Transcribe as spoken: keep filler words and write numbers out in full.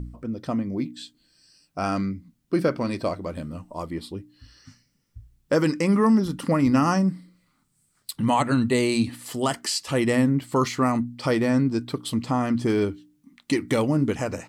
in the coming weeks. Um, we've had plenty of talk about him, though, obviously. Evan Ingram is a twenty-nine. Modern-day flex tight end, first-round tight end that took some time to get going, but had a